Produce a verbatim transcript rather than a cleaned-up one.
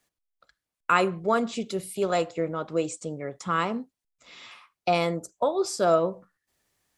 I want you to feel like you're not wasting your time. And also,